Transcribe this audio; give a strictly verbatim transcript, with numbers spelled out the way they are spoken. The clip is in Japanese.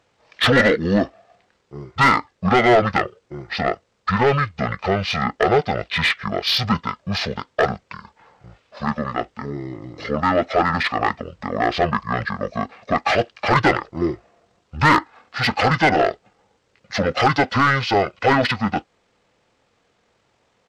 その後追う。うん、で、裏側見たの。うん、そしたら、ピラミッドに関するあなたの知識は全て嘘であるっていう振り込みがあって、うん、これは借りるしかないと思って、俺はさんびゃくよんじゅうろく、これか借りたのよ。うん、で、そして借りたら、その借りた店員さん、対応してくれた